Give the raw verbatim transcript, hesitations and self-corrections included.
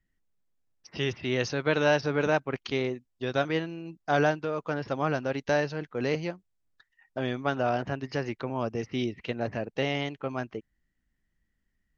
Sí, sí, eso es verdad, eso es verdad, porque yo también hablando, cuando estamos hablando ahorita de eso del colegio, a mí me mandaban sándwiches así como decís, que en la sartén, con mantequilla.